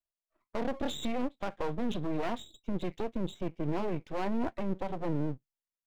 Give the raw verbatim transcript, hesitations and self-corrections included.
La repressió fa que alguns boiars fins i tot incitin a Lituània a intervenir.